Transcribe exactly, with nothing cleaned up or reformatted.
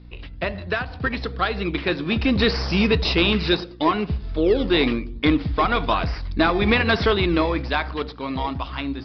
And that's pretty surprising because we can just see the change just unfolding in front of us. Now, we may not necessarily know exactly what's going on behind the